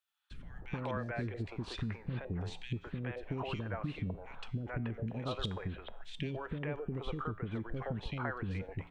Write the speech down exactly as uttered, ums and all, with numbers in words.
Far back as the sixteenth century, the Spanish forced out heathen, not different from other places, were established for the purpose of repressing piracy